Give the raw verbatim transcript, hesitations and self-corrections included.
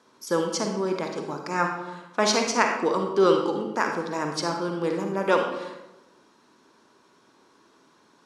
giống chăn nuôi đạt hiệu quả cao. Và trang trại của ông Tường cũng tạo việc làm cho hơn mười lăm lao động